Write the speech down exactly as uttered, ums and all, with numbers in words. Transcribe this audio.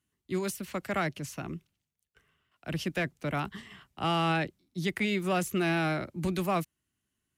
Іосифа Каракіса, архітектора, який, власне, будував